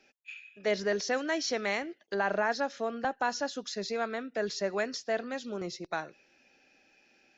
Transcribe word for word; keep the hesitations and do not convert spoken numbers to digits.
Des del seu naixement, la Rasa Fonda passa successivament pels següents termes municipals.